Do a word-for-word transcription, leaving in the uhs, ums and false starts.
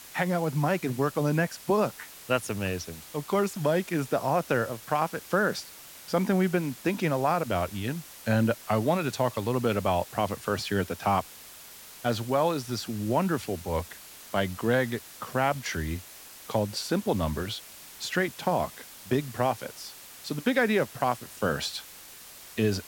hang out with Mike and work on the next book. That's amazing. Of course, Mike is the author of Profit First, something we've been thinking a lot about, Ian. And I wanted to talk a little bit about Profit First here at the top, as well as this wonderful book by Greg Crabtree called Simple Numbers, Straight Talk, Big Profits. So the big idea of Profit First is